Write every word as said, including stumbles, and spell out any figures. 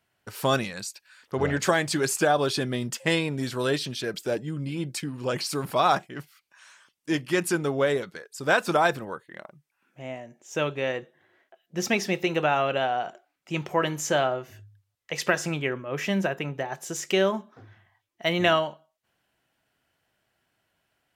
the funniest. But when right. you're trying to establish and maintain these relationships that you need to like survive, it gets in the way a bit. So that's what I've been working on. Man, so good. This makes me think about uh, the importance of expressing your emotions. I think that's a skill. And, you know,